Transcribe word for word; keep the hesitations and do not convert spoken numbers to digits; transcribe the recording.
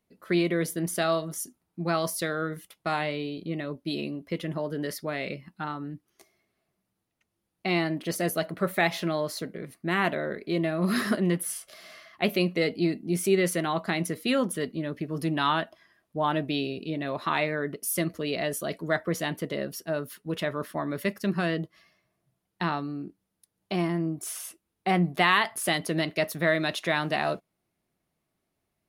creators themselves well served by, you know, being pigeonholed in this way. Um, and just as like a professional sort of matter, you know, and it's, I think that you, you see this in all kinds of fields that, you know, people do not want to be, you know, hired simply as like representatives of whichever form of victimhood. Um, and, and that sentiment gets very much drowned out